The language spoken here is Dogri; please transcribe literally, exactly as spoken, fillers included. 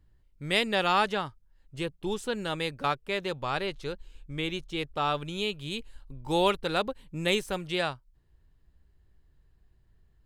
में नराज आं जे तुस नमें गाह्कै दे बारे च मेरी चेतावनियें गी गौरतलब नेईं समझेआ।